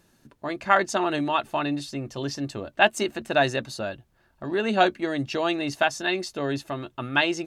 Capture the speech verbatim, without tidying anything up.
or encourage someone who might find it interesting to listen to it. That's it for today's episode. I really hope you're enjoying these fascinating stories from amazing